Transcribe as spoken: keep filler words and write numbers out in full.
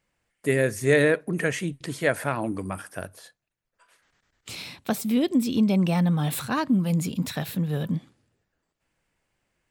der sehr unterschiedliche Erfahrungen gemacht hat. Was würden Sie ihn denn gerne mal fragen, wenn Sie ihn treffen würden?